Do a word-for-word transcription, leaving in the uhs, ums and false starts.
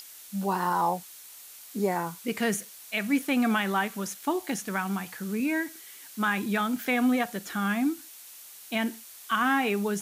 Wow. Yeah. because everything in my life was focused around my career, my young family at the time, and I was